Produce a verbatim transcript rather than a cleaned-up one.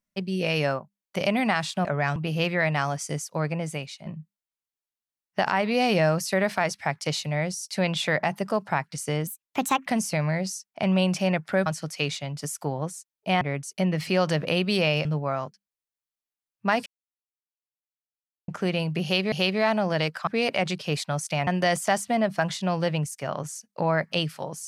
I B A O, the International Around Behavior Analysis Organization. The I B A O certifies practitioners to ensure ethical practices, protect consumers, and maintain appropriate consultation to schools and standards in the field of A B A in the world. My including behavior, behavior analytic, appropriate educational standards, and the assessment of functional living skills, or A F Ls.